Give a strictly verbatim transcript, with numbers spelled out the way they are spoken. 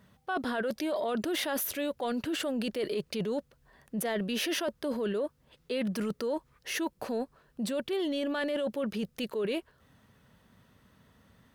বা ভারতীয় অর্ধশাস্ত্রীয় কণ্ঠসঙ্গীতের একটি রূপ, যার বিশেষত্ব হল এর দ্রুত, সূক্ষ্ম, জটিল নির্মাণের ওপর ভিত্তি করে